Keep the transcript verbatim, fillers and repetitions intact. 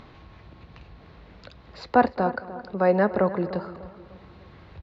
спартак война проклятых